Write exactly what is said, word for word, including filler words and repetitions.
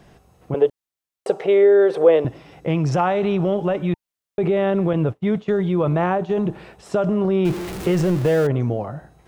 When the appears, when anxiety won't let you again, when the future you imagined suddenly isn't there anymore.